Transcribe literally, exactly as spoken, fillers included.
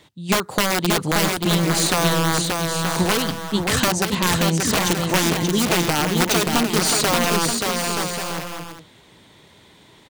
your quality of life being so great because of having such a great leader, which I think is so